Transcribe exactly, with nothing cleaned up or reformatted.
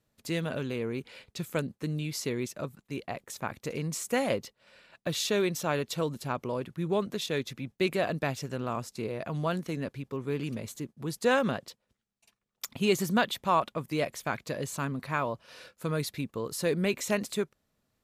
Dermot O'Leary to front the new series of The X Factor instead. A show insider told the tabloid, "We want the show to be bigger and better than last year, and one thing that people really missed it was Dermot. He is as much part of The X Factor as Simon Cowell for most people, so it makes sense to